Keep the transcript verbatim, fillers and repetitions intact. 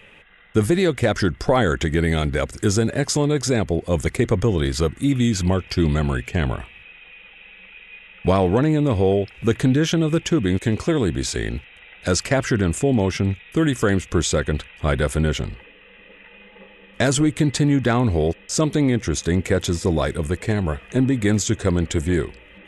The video captured prior to getting on depth is an excellent example of the capabilities of E V's Mark two memory camera. While running in the hole, the condition of the tubing can clearly be seen, as captured in full motion, thirty frames per second, high definition. As we continue downhole, something interesting catches the light of the camera and begins to come into view.